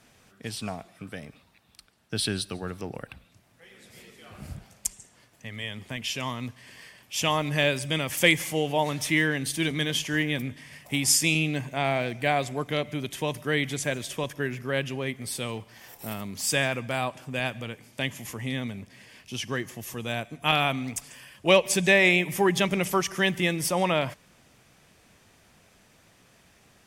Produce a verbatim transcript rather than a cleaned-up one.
is not in vain. This is the word of the Lord. Praise be to God. Amen. Thanks, Sean. Sean has been a faithful volunteer in student ministry, and he's seen uh, guys work up through the twelfth grade, just had his twelfth graders graduate, and so um, sad about that, but thankful for him and just grateful for that. Um, well, today, before we jump into First Corinthians, I want to